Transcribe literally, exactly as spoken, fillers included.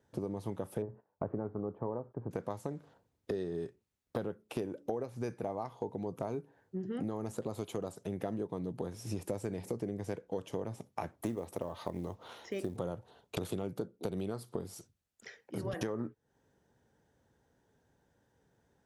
te tomas un café, al final son ocho horas que se te pasan, eh, pero que horas de trabajo como tal uh-huh. no van a ser las ocho horas. En cambio, cuando pues si estás en esto, tienen que ser ocho horas activas trabajando sí. sin parar. Que al final te terminas, pues, pues bueno. yo...